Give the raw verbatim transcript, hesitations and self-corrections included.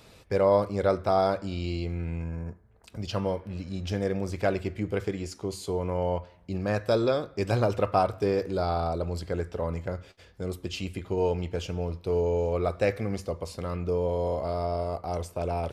però in realtà i, mh, diciamo, i i generi musicali che più preferisco sono il metal e dall'altra parte la, la musica elettronica. Nello specifico mi piace molto la techno, mi sto appassionando a hardstyle